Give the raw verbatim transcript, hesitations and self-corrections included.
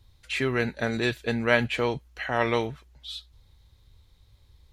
children and live in Rancho Palos.